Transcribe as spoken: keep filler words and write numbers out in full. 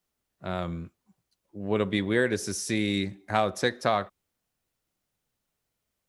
Um, what'll be weird is to see how TikTok